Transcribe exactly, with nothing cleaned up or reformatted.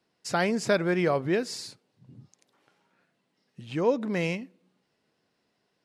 Science are very obvious. योग में